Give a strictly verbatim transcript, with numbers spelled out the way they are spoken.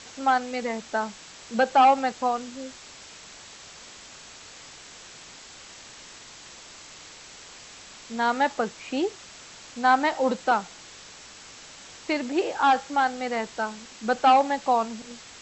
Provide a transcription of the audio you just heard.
आसमान में रहता। बताओ मैं कौन हूँ? ना मैं पक्षी, ना मैं उड़ता, फिर भी आसमान में रहता। बताओ मैं कौन हूँ?